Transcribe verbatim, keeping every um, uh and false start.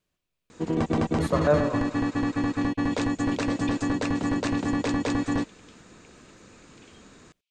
صاحبنا.